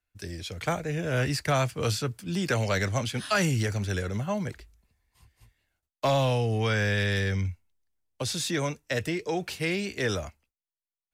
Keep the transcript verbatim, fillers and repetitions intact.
Det er så klart, det her er iskaffe, og så lige da hun rækker det frem, siger hun, øj, jeg kommer til at lave det med havmælk. Og, øh, og så siger hun, er det okay, eller?